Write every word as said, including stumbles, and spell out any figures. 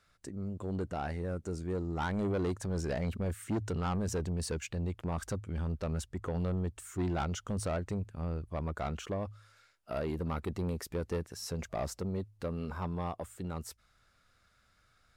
im Grunde daher, dass wir lange überlegt haben, es ist eigentlich mein vierter Name, seit ich mich selbstständig gemacht habe. Wir haben damals begonnen mit Free Lunch Consulting, da waren wir ganz schlau. Uh, jeder Marketing-Experte hat seinen Spaß damit. Dann haben wir auf Finanz